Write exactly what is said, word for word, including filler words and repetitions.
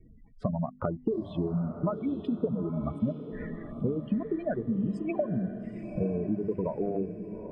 そのまま書いて後ろに、まあ、有機とも読みますね。えー、基本的にはですね、西日本に、えー、いることが多